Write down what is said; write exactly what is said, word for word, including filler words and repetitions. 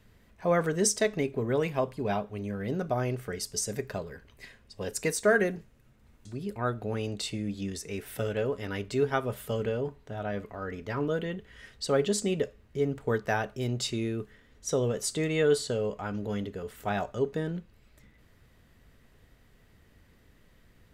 However, this technique will really help you out when you're in the bind for a specific color. So let's get started. We are going to use a photo, and I do have a photo that I've already downloaded. So I just need to import that into Silhouette Studio. So I'm going to go File, Open.